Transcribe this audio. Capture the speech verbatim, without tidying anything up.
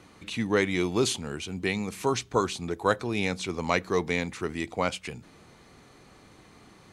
Q Radio listeners and being the first person to correctly answer the microband trivia question.